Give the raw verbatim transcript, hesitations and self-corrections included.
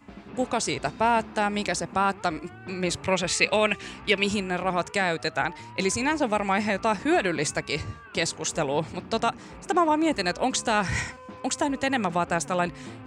Kuka siitä päättää, mikä se päättämisprosessi on ja mihin ne rahat käytetään. Eli sinänsä varmaan ihan jotain hyödyllistäkin keskustelua, mutta tota, sitä mä vaan mietin, että onko tämä onko tämä nyt enemmän vaan tästä